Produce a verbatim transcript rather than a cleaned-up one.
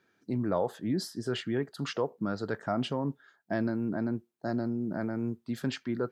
im Lauf ist, ist er schwierig zum Stoppen. Also der kann schon einen, einen, einen, einen Defense-Spieler